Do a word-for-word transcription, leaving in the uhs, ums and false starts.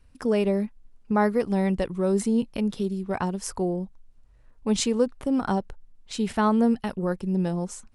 A week later, Margaret learned that Rosie and Katie were out of school. When she looked them up, she found them at work in the mills.